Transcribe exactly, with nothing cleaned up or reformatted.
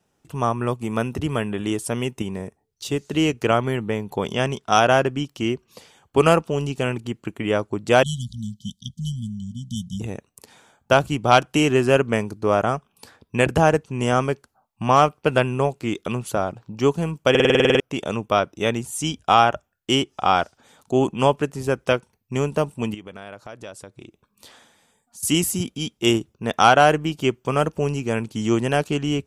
मामलों की मंत्रिमंडलीय समिति ने क्षेत्रीय ग्रामीण बैंकों यानी आरआरबी के पुनर्पूंजीकरण की प्रक्रिया को जारी रखने की अपनी मंजूरी दे दी है, ताकि भारतीय रिजर्व बैंक द्वारा निर्धारित नियामक मापदंडों के अनुसार जोखिम परिवर्ती अनुपात यानी सी आर ए आर को नौ प्रतिशत तक न्यूनतम पूंजी बनाए रखा जा सके। सी सी ई ए ने आरआरबी के पुनर्पूंजीकरण की योजना के लिए